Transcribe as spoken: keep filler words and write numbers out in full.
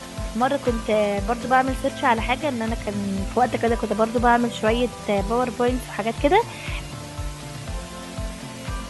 مرة كنت برضو بعمل سيرش على حاجة، ان انا كان في وقت كده كنت برضو بعمل شوية باوربوينت وحاجات كده،